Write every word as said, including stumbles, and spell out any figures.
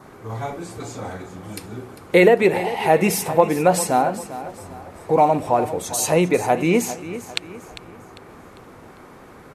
Hədis də sahihdir, düzdür. Elə bir hədis tapa bilməzsən, Qurana müxalif olsun. Səhih bir hədis